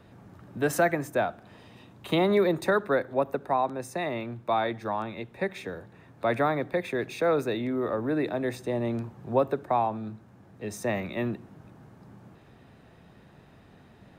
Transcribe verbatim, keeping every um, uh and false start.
The second step, can you interpret what the problem is saying by drawing a picture? By drawing a picture, it shows that you are really understanding what the problem is saying. And